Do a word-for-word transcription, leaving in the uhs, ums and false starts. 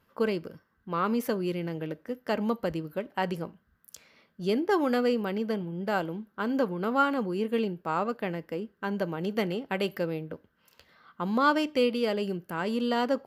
குறைவு. மாமிச உயிரினங்களுக்கு கர்ம பதிவுகள் அதிகம். எந்த உணவை மனிதன் உண்டாலும் அந்த உணவான உயிர்களின் பாவக்கணக்கை அந்த மனிதனே அடைக்க வேண்டும். அம்மாவை தேடி அலையும் தாயில்லாத